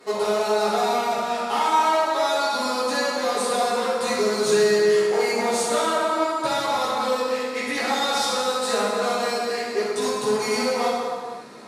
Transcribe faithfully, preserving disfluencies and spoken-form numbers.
ইতিহাস